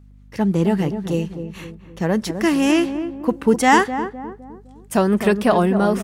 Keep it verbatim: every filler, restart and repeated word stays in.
그럼 내려갈게. 결혼 축하해. 곧 보자. 전 그렇게 얼마 후